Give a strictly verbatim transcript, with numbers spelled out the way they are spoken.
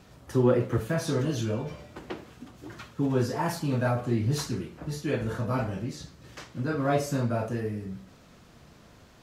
to a professor in Israel who was asking about the history, history of the Chabad Rebbe's. And the Rebbe writes to him about the